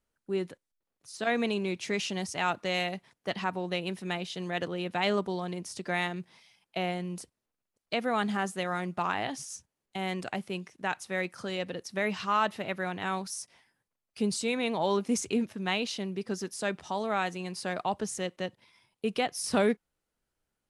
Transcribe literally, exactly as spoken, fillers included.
with so many nutritionists out there that have all their information readily available on Instagram, and everyone has their own bias. And I think that's very clear, but it's very hard for everyone else consuming all of this information because it's so polarizing and so opposite that it gets so